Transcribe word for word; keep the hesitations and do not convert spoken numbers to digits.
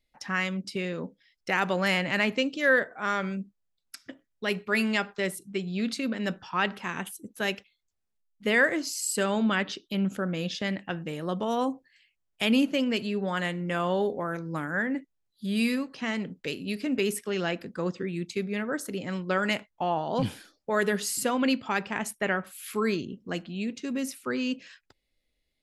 time to dabble in. And I think you're um, like bringing up this, the YouTube and the podcast. It's like, there is so much information available. Anything that you want to know or learn, you can, you can basically like go through YouTube University and learn it all. Or there's so many podcasts that are free. Like YouTube is free.